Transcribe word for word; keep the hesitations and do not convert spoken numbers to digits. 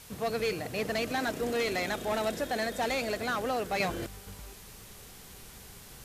போகவே இல்லை. நேற்று நைட்லாம் நான் தூங்கவே இல்லை. ஏன்னா போன வருஷத்தை நினைச்சாலே எங்களுக்குலாம் அவ்வளோ ஒரு பயம்.